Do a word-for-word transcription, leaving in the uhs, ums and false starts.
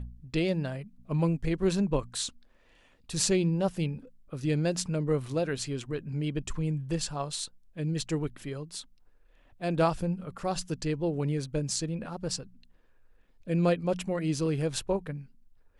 day and night, among papers and books, to say nothing of the immense number of letters he has written me between this house and Mister Wickfield's, and often across the table when he has been sitting opposite, and might much more easily have spoken,